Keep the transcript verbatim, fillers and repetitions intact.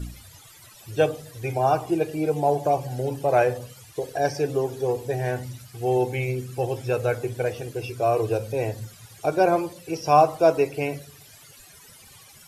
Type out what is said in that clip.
जब दिमाग की लकीर माउथ ऑफ मून पर आए तो ऐसे लोग जो होते हैं वो भी बहुत ज़्यादा डिप्रेशन का शिकार हो जाते हैं। अगर हम इस हाथ का देखें